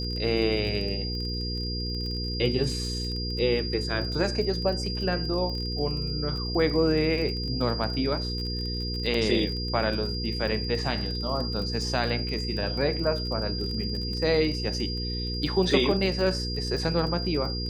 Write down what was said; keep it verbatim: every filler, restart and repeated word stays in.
eh, ellos eh, empezaron, tú sabes que ellos van ciclando un juego de normativas eh, sí. para los diferentes años, ¿no? Entonces salen que si las reglas para el dos mil veintiséis y así. Y junto sí. con esas, esa normativa